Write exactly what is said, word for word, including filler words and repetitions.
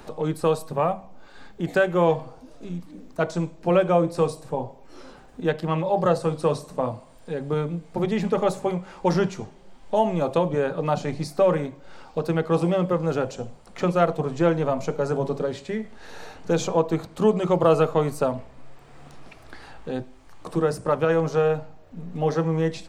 ojcostwa i tego, i na czym polega ojcostwo, jaki mamy obraz ojcostwa. Jakby powiedzieliśmy trochę o swoim, o życiu, o mnie, o tobie, o naszej historii, o tym, jak rozumiemy pewne rzeczy. Ksiądz Artur dzielnie wam przekazywał do treści, też o tych trudnych obrazach ojca, które sprawiają, że możemy mieć